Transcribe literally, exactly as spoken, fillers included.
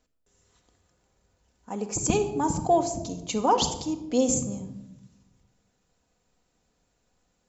Алексей Московский. Чувашские песни.